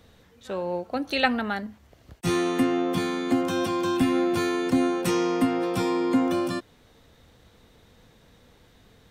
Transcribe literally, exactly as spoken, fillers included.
So, konti lang naman.